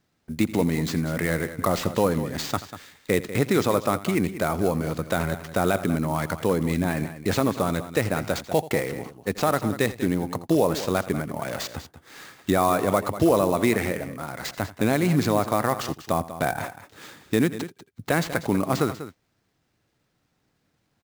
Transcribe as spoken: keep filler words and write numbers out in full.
diplomi-insinöörien kanssa toimiessa. Et heti jos aletaan kiinnittää huomiota tähän, että tämä läpimenoaika toimii näin, ja sanotaan, että tehdään tästä kokeilu, että saadaanko me tehtyä niin vaikka puolessa läpimenoajasta, ja, ja vaikka puolella virheiden määrästä, niin näillä ihmisillä alkaa raksuttaa pää. Ja nyt tästä, kun asetetaan